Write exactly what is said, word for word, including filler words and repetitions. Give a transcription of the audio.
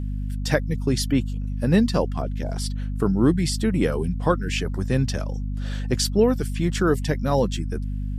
Technically Speaking, an Intel podcast from Ruby Studio in partnership with Intel. Explore the future of technology that